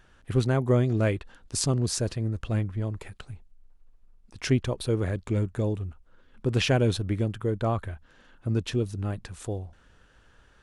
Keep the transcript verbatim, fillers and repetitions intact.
It was now growing late. The sun was setting in the plain beyond Ketley. The tree-tops overhead glowed golden, but the shadows had begun to grow darker, and the chill of the night to fall.